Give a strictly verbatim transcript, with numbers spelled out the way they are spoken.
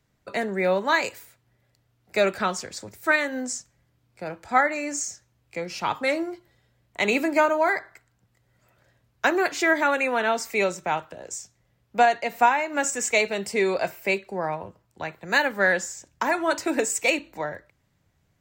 in real life. Go to concerts with friends, go to parties, go shopping, and even go to work. I'm not sure how anyone else feels about this, but if I must escape into a fake world like the metaverse, I want to escape work.